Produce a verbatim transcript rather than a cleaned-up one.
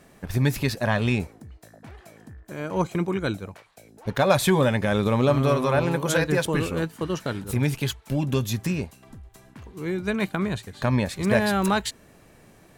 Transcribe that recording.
Θυμήθηκες ραλί? Ε, όχι, είναι πολύ καλύτερο. Ε, καλά, σίγουρα είναι καλύτερο. Μιλάμε ε, τώρα, το ραλί είναι είκοσι ετίας πίσω. Έτσι φωτός καλύτερο. Θυμήθηκες Πούντο τζι τι? Ε, δεν έχει καμία σχέση. Καμία σχέση. Είναι αμάξι.